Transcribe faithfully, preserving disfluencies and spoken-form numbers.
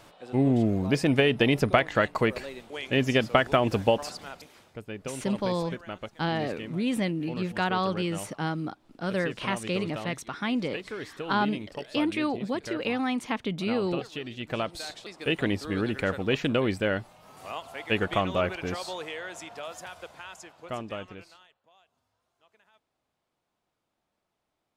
Ooh, this invade, they need to backtrack quick. They need to get back down to bot. They don't Simple uh, reason, you've got all these um, other cascading effects behind it. Um, Andrew, what do airlines have to do? Does J D G collapse? Faker needs to be really careful. They should know he's there. Faker can't dive to this. Can't dive to this.